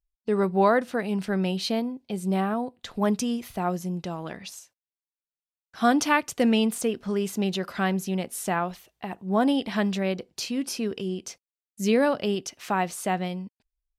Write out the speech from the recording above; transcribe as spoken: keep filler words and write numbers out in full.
The reward for information is now twenty thousand dollars. Contact the Maine State Police Major Crimes Unit South at one eight hundred, two two eight, zero eight five seven